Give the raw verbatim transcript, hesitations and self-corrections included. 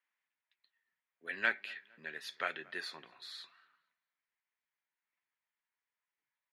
Wenlock ne laisse pas de descendance.